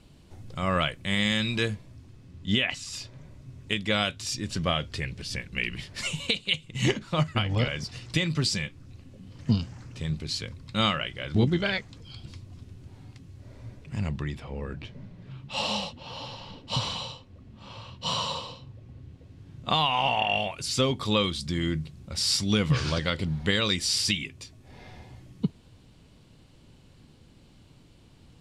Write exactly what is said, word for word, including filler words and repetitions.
Alright, and yes. It got, it's about ten percent maybe. Alright, guys. ten percent. Hmm. ten percent. Alright, guys. We'll be back. Man, I breathe hard. Oh, so close, dude. A sliver. Like I could barely see it.